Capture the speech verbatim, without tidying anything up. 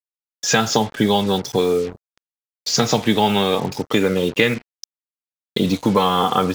cinq cents plus grandes entre cinq cents plus grandes entreprises américaines. Et du coup, ben,